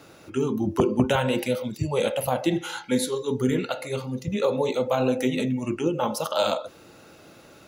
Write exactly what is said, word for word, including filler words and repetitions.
deux bu bu daanee ki nga xamante ni mooy Tapha Tine lay soog a bëreel ak ki nga xamante ni mooy Balla Gaye numéro deux naam sax